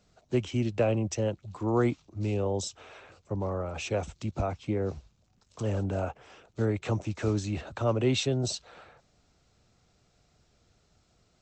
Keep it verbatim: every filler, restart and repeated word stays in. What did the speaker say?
Big heated dining tent, great meals from our uh, chef Deepak here, and uh, very comfy, cozy accommodations.